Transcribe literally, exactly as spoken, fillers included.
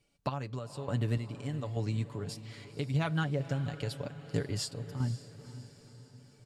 body, blood, soul, and divinity in the Holy Eucharist. If you have not yet done that, guess what? There is still time.